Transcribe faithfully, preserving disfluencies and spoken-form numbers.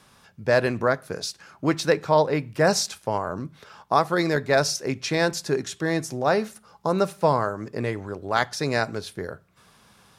bed and breakfast, which they call a guest farm, offering their guests a chance to experience life on the farm in a relaxing atmosphere.